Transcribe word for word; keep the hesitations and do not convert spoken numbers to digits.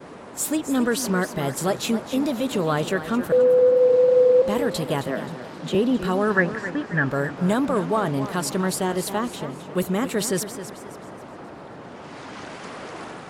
Sleep Number smart beds let you individualize your comfort better together. J D Power ranks Sleep Number number one in customer satisfaction with mattresses